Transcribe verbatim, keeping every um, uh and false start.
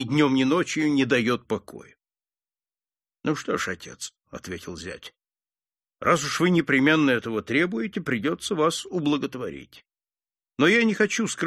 и днем ни ночью не дает покоя. — Ну что ж, отец, — ответил зять, — раз уж вы непременно этого требуете, придется вас ублаготворить. Но я не хочу скрывать